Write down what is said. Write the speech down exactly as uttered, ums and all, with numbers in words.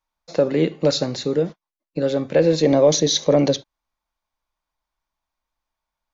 establir la censura i les empreses i negocis foren desplegats.